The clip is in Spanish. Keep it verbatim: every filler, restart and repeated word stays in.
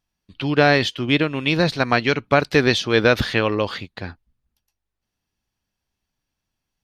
Tura estuvieron unidas la mayor parte de su edad geológica.